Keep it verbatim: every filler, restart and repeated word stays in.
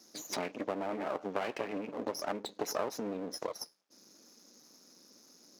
Zeitübernahme auch weiterhin das Amt des Außenministers.